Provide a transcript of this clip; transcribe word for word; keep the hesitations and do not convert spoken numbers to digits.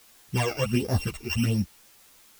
Now every effort is made